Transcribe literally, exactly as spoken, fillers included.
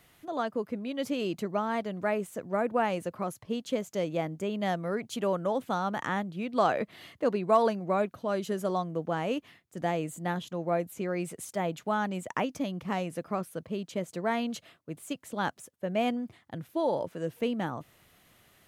The local community to ride and race roadways across Peachester, Yandina, Maroochydore, North Arm and Eudlo. There'll be rolling road closures along the way. Today's National Road Series Stage one is eighteen kays across the Peachester Range with six laps for men and four for the female.